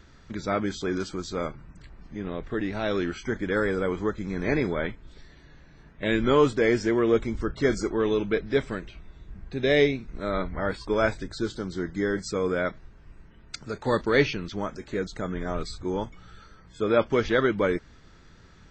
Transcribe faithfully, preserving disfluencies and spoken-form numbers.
because obviously this was uh, you know, a pretty highly restricted area that I was working in anyway. And in those days, they were looking for kids that were a little bit different. Today, uh, our scholastic systems are geared so that the corporations want the kids coming out of school, so they'll push everybody.